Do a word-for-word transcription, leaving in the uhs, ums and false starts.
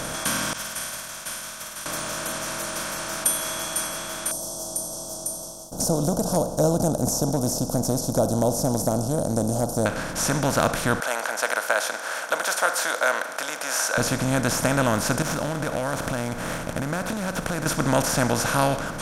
So look at how elegant and simple this sequence is. You got your multi-samples down here, and then you have the cymbals up here playing in consecutive fashion. Let me just try to um, delete these, as you can hear, the standalone. So this is only the auras playing. And imagine you had to play this with multi-samples, how